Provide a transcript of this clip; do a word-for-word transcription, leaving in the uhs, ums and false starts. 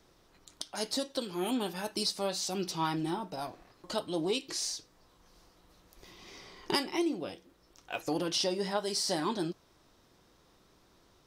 I took them home. I've had these for some time now, about a couple of weeks. And anyway, I thought I'd show you how they sound. And